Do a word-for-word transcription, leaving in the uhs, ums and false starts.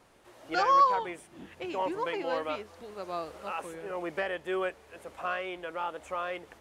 You no! know, recovery's hey, gone from being more of a... About North Korea? You know, we better do it. It's a pain. I'd rather train.